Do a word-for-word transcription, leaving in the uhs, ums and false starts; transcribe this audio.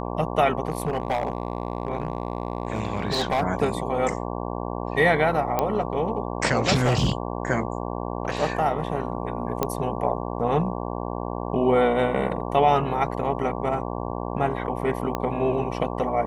قطع البطاطس مربعات، فاهم؟ يا نهار اسود مربعات عليك. صغيرة. ايه يا جدع، هقول لك اهو. كمل. مثلا كمل. هتقطع يا باشا البطاطس مربعات، تمام. وطبعا معاك توابلك بقى، ملح وفلفل وكمون وشطة لو